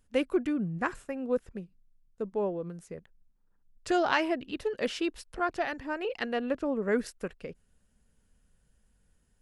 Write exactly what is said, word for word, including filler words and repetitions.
They could do nothing with me, the Boer woman said, till I had eaten a sheep's trotter and honey and a little roaster cake.